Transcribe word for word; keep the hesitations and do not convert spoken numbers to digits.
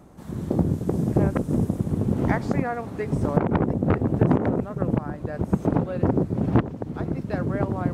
Actually, I don't think so. I think that this is another line that's split. I think that rail line